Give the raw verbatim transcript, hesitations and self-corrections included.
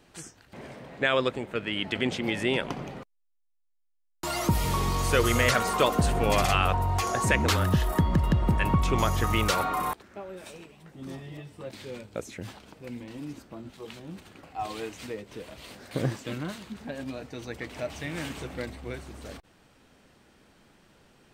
Now we're looking for the Da Vinci Museum. So we may have stopped for uh, a second lunch and too much of vino. But we were eating. You know, you just like the, That's true. The main SpongeBob man hours later. You seen that? And like does like a cutscene and it's a French voice. It's like.